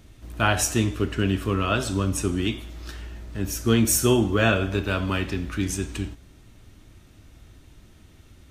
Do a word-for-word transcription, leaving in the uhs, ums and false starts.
fasting for twenty-four hours once a week. And it's going so well that I might increase it to